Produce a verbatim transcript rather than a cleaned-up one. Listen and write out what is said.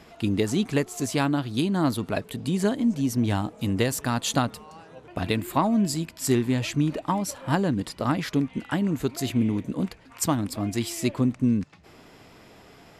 Ging der Sieg letztes Jahr nach Jena, so bleibt dieser in diesem Jahr in der Skatstadt. Bei den Frauen siegt Silvia Schmid aus Halle mit drei Stunden einundvierzig Minuten und zweiundzwanzig Sekunden.